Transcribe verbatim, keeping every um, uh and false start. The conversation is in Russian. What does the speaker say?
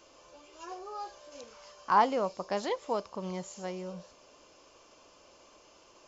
але покажи фотку мне свою